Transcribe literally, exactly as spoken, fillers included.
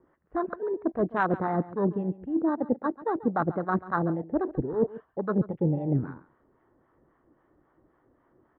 සංක්‍රමණික ප්‍රජාවට අයත් රෝගීන් පීඩාවට පත් ඇති බවට වස්සාලන තොරතුරු ඔබ වෙත ගෙන එනවා.